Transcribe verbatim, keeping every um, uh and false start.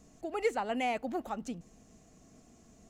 กูไม่ได้สารแหน่กูพูดความจริง